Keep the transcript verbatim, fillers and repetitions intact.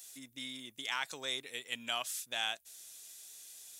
the the accolade enough that